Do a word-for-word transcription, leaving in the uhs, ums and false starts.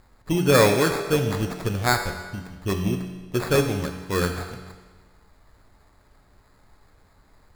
These are worst things which can happen, he continued. Disablement, for instance.